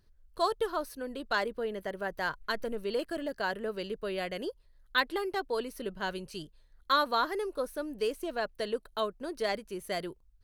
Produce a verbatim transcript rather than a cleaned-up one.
కోర్టుహౌస్ నుండి పారిపోయిన తర్వాత అతను విలేఖరుల కారులో వెళ్లిపోయాడని అట్లాంటా పోలీసులు భావించి, ఆ వాహనం కోసం దేశవ్యాప్త లుక్ అవుట్ను జారీ చేశారు.